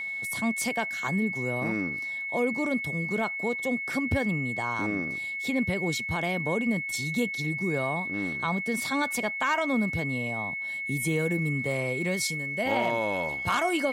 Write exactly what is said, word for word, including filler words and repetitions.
상체가 가늘고요. 음. 얼굴은 동그랗고 좀 큰 편입니다. 음. 키는 백오십팔 에 머리는 되게 길고요. 음. 아무튼 상하체가 따로 노는 편이에요. 이제 여름인데 이러시는데 어. 바로 이거